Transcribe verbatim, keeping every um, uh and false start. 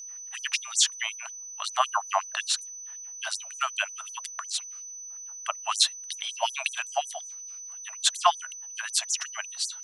The image on the screen was not a round disc, as it would have been without the prism, but was an elongated oval, and was colored at its extremities.